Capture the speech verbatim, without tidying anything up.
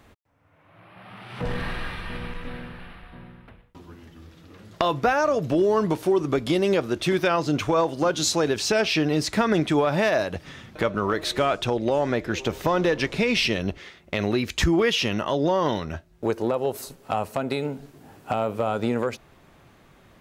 A battle born before the beginning of the two thousand twelve legislative session is coming to a head. Governor Rick Scott told lawmakers to fund education and leave tuition alone. With level uh, funding of uh, the university.